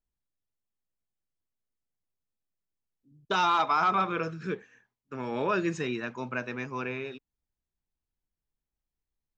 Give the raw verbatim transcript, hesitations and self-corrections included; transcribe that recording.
Da, papá, pero tú- no, enseguida cómprate mejor el